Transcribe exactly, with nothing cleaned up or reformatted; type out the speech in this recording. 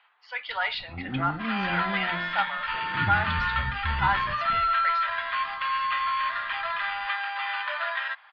Circulation could drop considerably in summer when fire disturbance sizes would increase.